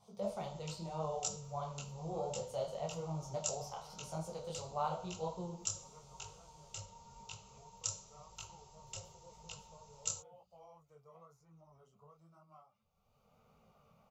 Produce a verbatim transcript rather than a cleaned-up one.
different. There's no one rule that says everyone's nipples have to be sensitive. There's a lot of people who